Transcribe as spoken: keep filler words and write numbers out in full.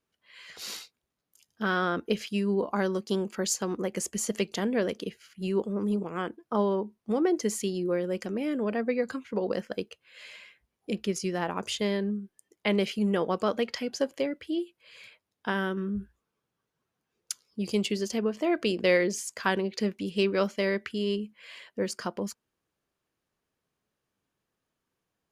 Um, if you are looking for some like a specific gender, like if you only want a woman to see you or like a man, whatever you're comfortable with, like it gives you that option. And if you know about like types of therapy, um, you can choose a type of therapy. There's cognitive behavioral therapy, there's couples.